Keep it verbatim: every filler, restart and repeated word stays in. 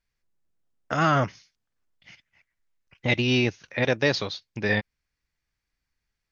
Ah, eres, eres de esos, de